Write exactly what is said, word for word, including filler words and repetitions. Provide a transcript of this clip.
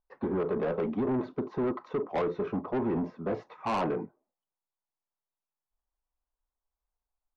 gehörte der Regierungsbezirk zur preußischen Provinz Westfalen.